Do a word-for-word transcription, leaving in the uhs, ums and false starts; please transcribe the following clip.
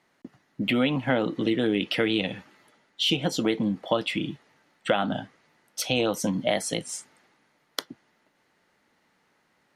During her literary career, she has written poetry, drama, tales and essays.